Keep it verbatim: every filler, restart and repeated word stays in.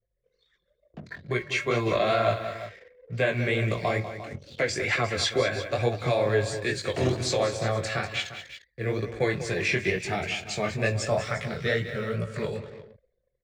which will uh, then mean that I basically have a square. The whole car is, it's got all the sides now attached in all the points that it should be attached, so I can then start hacking at the A-pillar and the floor.